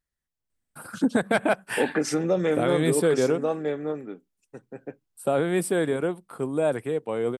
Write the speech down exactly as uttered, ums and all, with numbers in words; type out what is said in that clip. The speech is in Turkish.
O kısımda memnundu. Samimi O söylüyorum. kısımdan memnundu. Samimi söylüyorum. Kıllı erkeğe bayılıyorum.